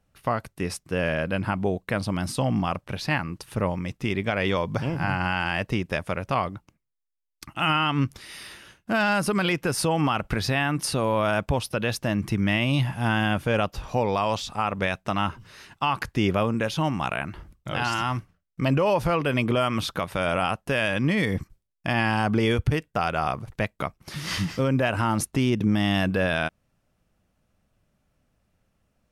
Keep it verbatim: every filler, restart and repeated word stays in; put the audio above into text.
faktiskt eh, den här boken som en sommarpresent från mitt tidigare jobb, mm. eh, ett I T-företag. Um, Uh, som en liten sommarpresent så uh, postades den till mig uh, för att hålla oss arbetarna aktiva under sommaren. Uh, men då föll den i glömska för att uh, nu uh, blir upphittad av Pekka under hans tid med uh,